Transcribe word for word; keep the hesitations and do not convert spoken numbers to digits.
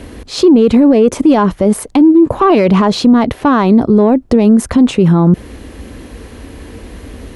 She made her way to the office and inquired how she might find Lord Thring's country home.